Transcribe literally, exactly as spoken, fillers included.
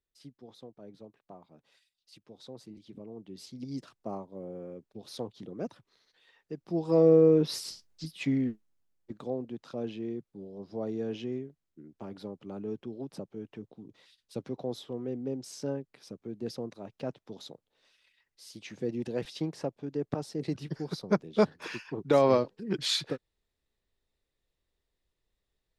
six pour cent par exemple, par six pour cent, c'est l'équivalent de six litres par, euh, pour cent kilomètres. Et pour euh, si tu fais grand de trajet pour voyager, par exemple, à l'autoroute, ça peut te cou- ça peut consommer même cinq, ça peut descendre à quatre pour cent. Si tu fais du drifting, ça peut dépasser les dix pour cent déjà. Du coup, Non, c'est bah, je,